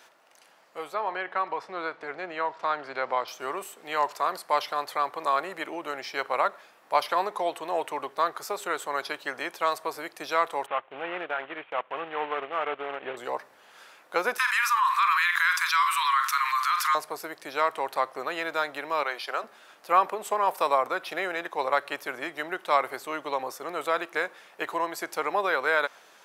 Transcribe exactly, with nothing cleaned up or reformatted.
Özlem, Amerikan basın özetlerine New York Times ile başlıyoruz. New York Times, Başkan Trump'ın ani bir U dönüşü yaparak başkanlık koltuğuna oturduktan kısa süre sonra çekildiği Trans-Pasifik Ticaret Ortaklığı'na yeniden giriş yapmanın yollarını aradığını yazıyor. Gazete bir zamanlar Amerika'ya tecavüz olarak tanımladığı Trans-Pasifik Ticaret Ortaklığı'na yeniden girme arayışının Trump'ın son haftalarda Çin'e yönelik olarak getirdiği gümrük tarifesi uygulamasının özellikle ekonomisi tarıma dayalı